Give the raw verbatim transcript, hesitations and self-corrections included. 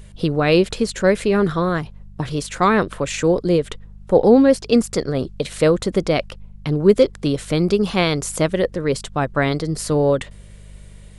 He waved his trophy on high, but his triumph was short-lived, for almost instantly it fell to the deck, and with it the offending hand severed at the wrist by Brandon's sword.